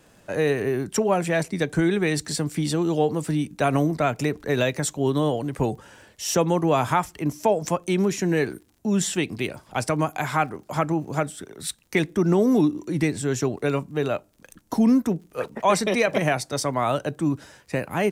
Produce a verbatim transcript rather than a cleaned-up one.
øh, tooghalvfjerds liter kølevæske, som fiser ud i rummet, fordi der er nogen, der har glemt eller ikke har skruet noget ordentligt på, så må du have haft en form for emotionel udsving der. Altså, der må, har, du, har, du, har skældt du nogen ud i den situation, eller, eller kunne du også der beherske dig så meget, at du sagde, ej,